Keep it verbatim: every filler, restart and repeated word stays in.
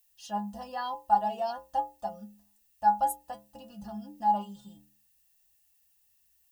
ಶ್ರದ್ಧೆಯ ಪರಯ ತಪ್ತಂ ತಪಸ್ತತ್ರಿವಿಧಂ ನರೈಃ.